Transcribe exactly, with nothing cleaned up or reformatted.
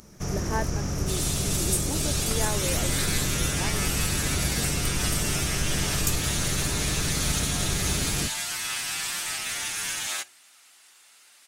Lahat ng iniuutos ni Yahweh ay sinunod.